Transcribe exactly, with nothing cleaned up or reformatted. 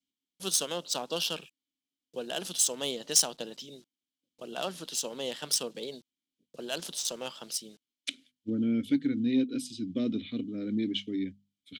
ألف وتسعمية وتسعتاشر ولا ألف وتسعمية تسعة وتلاتين ولا ألف وتسعمية خمسة وأربعين ولا ألف وتسعمية وخمسين؟ وأنا فاكر إن هي اتأسست بعد الحرب العالمية بشوية،